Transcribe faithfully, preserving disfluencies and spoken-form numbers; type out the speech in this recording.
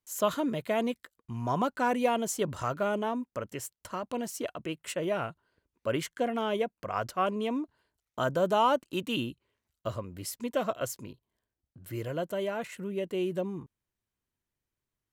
सः मेक्यानिक् मम कार्यानस्य भागानां प्रतिस्थापनस्य अपेक्षया परिष्करणाय प्राधान्यम् अददात् इति अहं विस्मितः अस्मि। विरलतया श्रूयते इदम्।